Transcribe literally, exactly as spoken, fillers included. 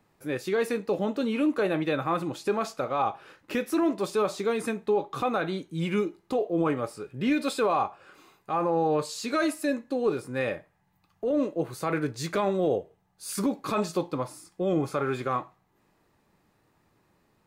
ね、紫外線灯本当にいるんかいなみたいな話もしてましたが、結論としては紫外線灯はかなりいると思います。理由としては、あの、紫外線灯をですね、オンオフされる時間をすごく感じ取ってます。オンオフされる時間。